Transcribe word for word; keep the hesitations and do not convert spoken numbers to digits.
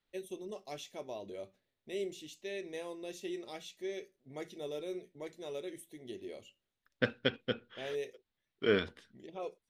En sonunu aşka bağlıyor. Neymiş işte Neon'la şeyin aşkı makinaların makinalara üstün geliyor. Yani Evet. ya